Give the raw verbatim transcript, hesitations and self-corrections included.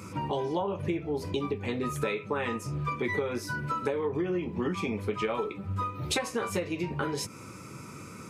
a lot of people's Independence Day plans because they were really rooting for Joey. Chestnut said he didn't understand